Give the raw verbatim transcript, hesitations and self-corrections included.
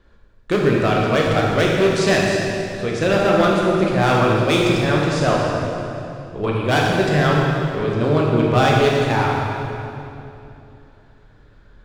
Gudrun thought his wife had right good sense, so he set off at once with the cow on his way to town to sell her. But when he got to the town, there was no one who would buy his cow.